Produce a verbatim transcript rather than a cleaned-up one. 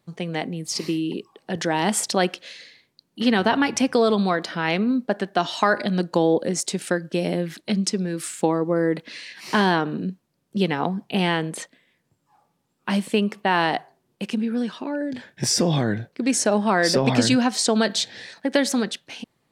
something that needs to be addressed, like, you know, that might take a little more time, but that the heart and the goal is to forgive and to move forward, um, you know, and I think that it can be really hard. It's so hard. It could be so hard so because hard. You have so much, like there's so much pain